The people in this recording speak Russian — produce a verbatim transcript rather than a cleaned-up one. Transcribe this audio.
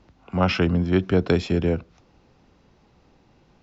маша и медведь пятая серия